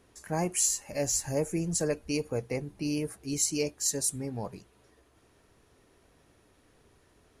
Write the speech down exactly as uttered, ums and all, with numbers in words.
Describes as having selective, retentive, easy access memory.